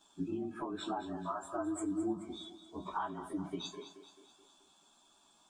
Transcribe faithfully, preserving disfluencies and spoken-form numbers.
Die Ihnen vorgeschlagenen Maßnahmen sind mutig und alle sind wichtig.